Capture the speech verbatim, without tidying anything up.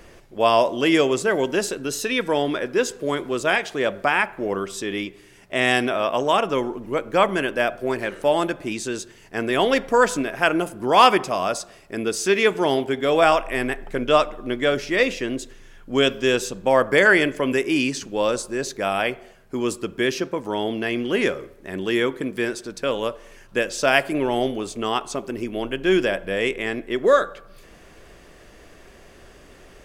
while Leo was there. Well, this the city of Rome at this point was actually a backwater city, and uh, a lot of the government at that point had fallen to pieces, and the only person that had enough gravitas in the city of Rome to go out and conduct negotiations with this barbarian from the east was this guy who was the bishop of Rome named Leo. And Leo convinced Attila that sacking Rome was not something he wanted to do that day, and it worked.